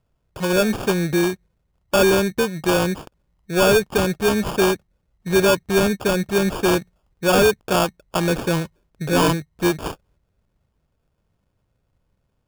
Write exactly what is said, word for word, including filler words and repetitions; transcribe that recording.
Thailand Sindhu, Olympic Games, World Championship, European Championship, World Cup, ꯑꯃꯁꯨꯡ Grand Prix